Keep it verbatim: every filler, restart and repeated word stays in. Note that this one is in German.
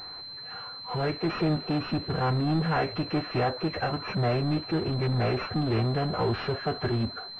Heute sind Desiprammin-haltige Fertigarzneimittel in den meisten Ländern außer Vertrieb.